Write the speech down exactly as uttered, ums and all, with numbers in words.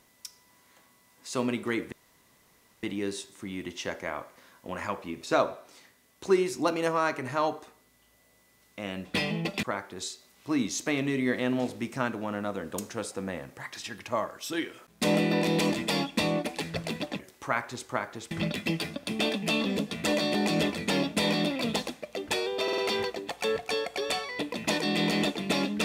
So many great videos for you to check out. I want to help you. So please let me know how I can help and practice. Please spay and neuter your animals, be kind to one another, and don't trust the man. Practice your guitar. See ya. Practice, practice.